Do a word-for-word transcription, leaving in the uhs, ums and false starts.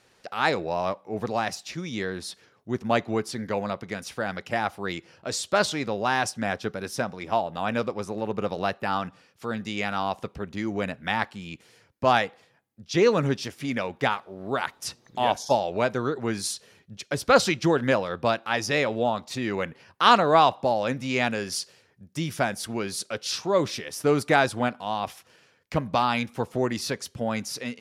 Iowa over the last two years with Mike Woodson going up against Fran McCaffrey, especially the last matchup at Assembly Hall. Now, I know that was a little bit of a letdown for Indiana off the Purdue win at Mackey, but Jalen Hood-Schifino got wrecked yes. off ball, whether it was especially Jordan Miller, but Isaiah Wong too. And on or off ball, Indiana's defense was atrocious. Those guys went off combined for forty-six points. And